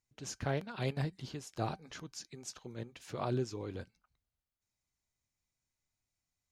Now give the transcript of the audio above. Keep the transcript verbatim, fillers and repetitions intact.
Gibt es kein einheitliches Datenschutzinstrument für alle Säulen.